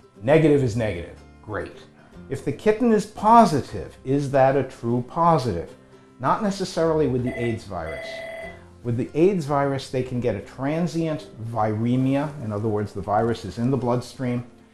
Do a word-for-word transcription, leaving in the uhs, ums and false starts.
Negative is negative. Great. If the kitten is positive, is that a true positive? Not necessarily with the AIDS virus. With the AIDS virus, they can get a transient viremia. In other words, the virus is in the bloodstream.